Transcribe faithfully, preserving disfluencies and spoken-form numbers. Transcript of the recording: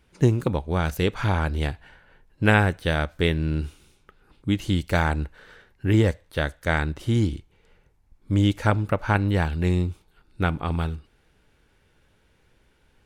หนึ่งก็บอกว่าเสภาเนี่ยน่าจะเป็นวิธีการเรียกจากการที่มีคำประพันธ์อย่างหนึ่งนำเอามา